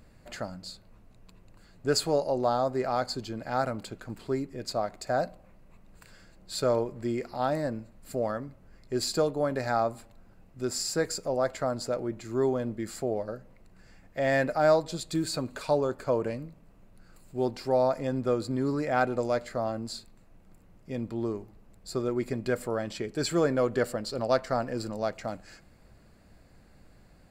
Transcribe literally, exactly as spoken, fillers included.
electrons. This will allow the oxygen atom to complete its octet. So the ion form is still going to have the six electrons that we drew in before. And I'll just do some color coding. We'll draw in those newly added electrons in blue so that we can differentiate. There's really no difference. An electron is an electron.